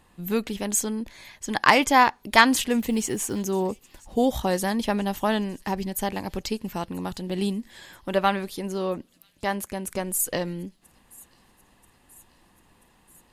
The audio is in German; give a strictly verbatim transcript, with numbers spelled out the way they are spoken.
wirklich, wenn es so ein, so ein alter, ganz schlimm finde ich es ist in so Hochhäusern. Ich war mit einer Freundin, habe ich eine Zeit lang Apothekenfahrten gemacht in Berlin und da waren wir wirklich in so ganz, ganz, ganz, ähm,